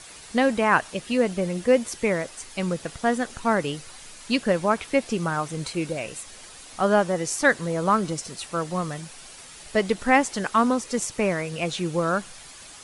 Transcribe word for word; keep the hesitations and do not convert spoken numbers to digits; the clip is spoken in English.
No doubt, if you had been in good spirits and with a pleasant party, you could have walked fifty miles in two days, although that is certainly a long distance for a woman. But depressed and almost despairing as you were,